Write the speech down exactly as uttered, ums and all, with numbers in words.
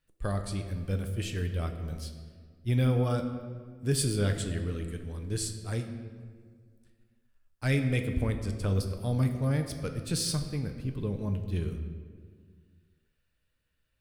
proxy, and beneficiary documents. You know what? This is actually a really good one. This I I make a point to tell this to all my clients, but it's just something that people don't want to do.